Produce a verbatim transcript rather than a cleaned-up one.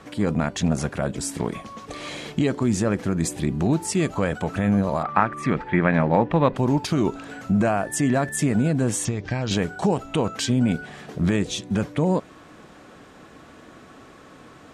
od načina za krađu struje. Iako iz elektrodistribucije, koja je pokrenula akciju otkrivanja lopova, poručuju da cilj akcije nije da se kaže ko to čini, već da to